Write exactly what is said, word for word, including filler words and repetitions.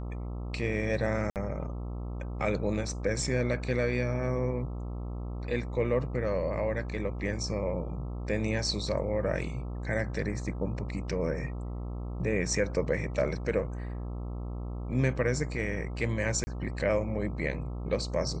que era alguna especie a la que le había dado el color, pero ahora que lo pienso, tenía su sabor ahí característico un poquito de, de ciertos vegetales, pero me parece que, que me has explicado muy bien los pasos.